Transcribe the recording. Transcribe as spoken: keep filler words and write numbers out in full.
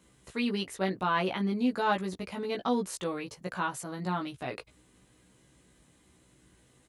Three weeks went by, and the new guard was becoming an old story to the castle and army folk.